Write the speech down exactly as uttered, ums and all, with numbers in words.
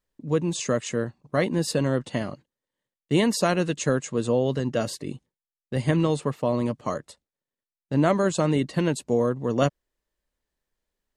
wooden structure right in the center of town. The inside of the church was old and dusty. The hymnals were falling apart. The numbers on the attendance board were left